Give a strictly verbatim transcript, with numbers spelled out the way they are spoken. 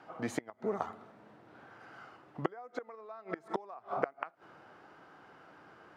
di Singapura. Beliau cemerlang di sekolah dan